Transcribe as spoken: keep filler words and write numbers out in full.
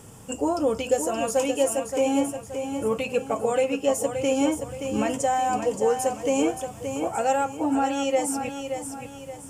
को रोटी का समोसा भी कह सकते हैं, रोटी के पकोड़े भी कह सकते हैं, मन चाहे आपको बोल सकते हैं। तो अगर आपको हमारी ये रेसिपी